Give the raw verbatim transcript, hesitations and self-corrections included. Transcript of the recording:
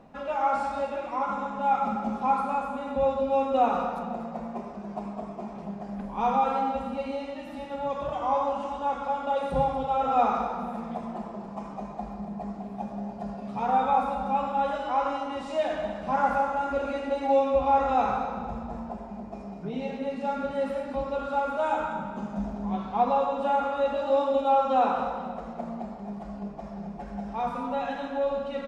Aşıkların ardında karşılasmayın boldum onda. Ağayın bizge endi senin otur avucun atkanday soğularga. Kara basıp kalmayın al endişe karasattan kirgendey oldu karga. Meyirmencan bilesin kıldır жазда alavı жағып еді oğlun alda. Kasımda inim olup kep